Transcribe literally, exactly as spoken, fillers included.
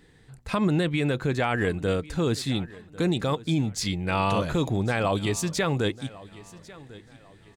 他们那边的客家人的特性，跟你刚刚应景啊、刻苦耐劳也是这样的一。